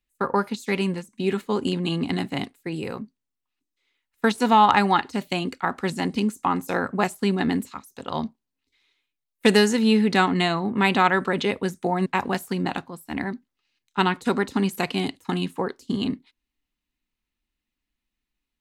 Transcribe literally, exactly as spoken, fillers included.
for orchestrating this beautiful evening and event for you. First of all, I want to thank our presenting sponsor, Wesley Women's Hospital. For those of you who don't know, my daughter Bridget was born at Wesley Medical Center on October twenty-second, twenty fourteen.